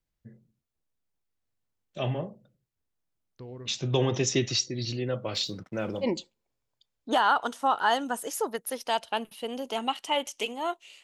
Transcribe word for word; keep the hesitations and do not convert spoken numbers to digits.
Ama Doğru. işte domates yetiştiriciliğine başladık. Nereden? Stimmt. Ja, und vor allem, was ich so witzig daran finde, der macht halt Dinge.